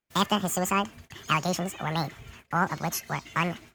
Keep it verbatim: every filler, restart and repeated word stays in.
After his suicide, allegations were made, all of which were unfounded.